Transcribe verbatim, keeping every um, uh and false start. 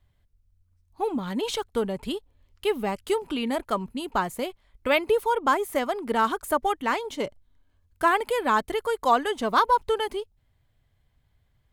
હું માની શકતો નથી કે વેક્યૂમ ક્લીનર કંપની પાસે ટ્વેન્ટી ફોર બાય સેવન ગ્રાહક સપોર્ટ લાઈન છે કારણ કે રાત્રે કોઈ કોલનો જવાબ આપતું નથી.